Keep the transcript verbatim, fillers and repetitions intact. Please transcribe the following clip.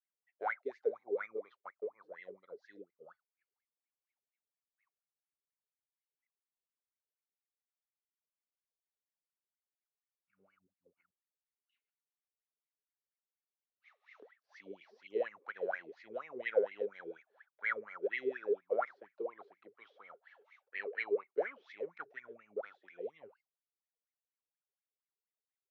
Ya que están jugando los patones allá en Brasil, ¿no? Sí, siempre, güey. Sí, güey, güey, güey, güey, güey. El Madrid, el Barça y todos los equipos europeos siempre tienen un brasileño.